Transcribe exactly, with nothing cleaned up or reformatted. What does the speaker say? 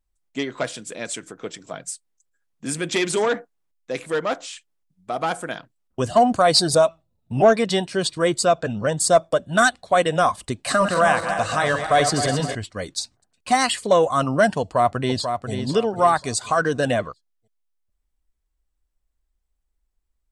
get your questions answered for coaching clients. This has been James Orr. Thank you very much. Bye-bye for now. With home prices up, mortgage interest rates up, and rents up, but not quite enough to counteract the higher prices and interest rates. Cash flow on rental properties in Little Rock is harder than ever.